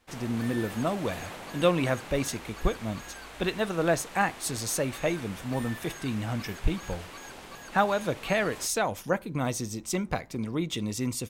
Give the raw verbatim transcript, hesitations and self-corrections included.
in the middle of nowhere and only have basic equipment, but it nevertheless acts as a safe haven for more than fifteen hundred people. However, CARE itself recognises its impact in the region is insufficient.